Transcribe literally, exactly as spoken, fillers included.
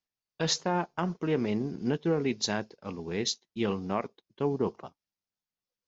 Està àmpliament naturalitzat a l'oest i el nord d'Europa.